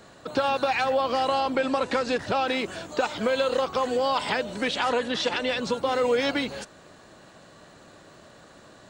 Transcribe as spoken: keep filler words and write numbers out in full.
متابعة وغرام بالمركز الثاني، تحمل الرقم واحد بشعار هجل الشحني عند سلطان الوهيبي.